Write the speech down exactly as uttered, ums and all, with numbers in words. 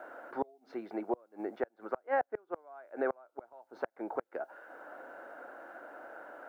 Brawn season he won, and then Jensen was like, yeah, it feels all right, and they were like, we're half a second quicker.